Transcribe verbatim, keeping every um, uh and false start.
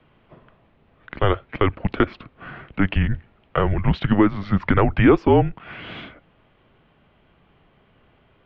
Kleiner, kleiner Protest dagegen. Ähm, und lustigerweise ist es jetzt genau der Song,